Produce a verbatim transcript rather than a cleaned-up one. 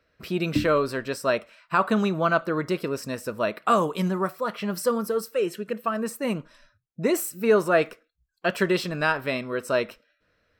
competing shows are just like, how can we one up the ridiculousness of like, oh, in the reflection of so-and-so's face, we could find this thing. This feels like a tradition in that vein where it's like,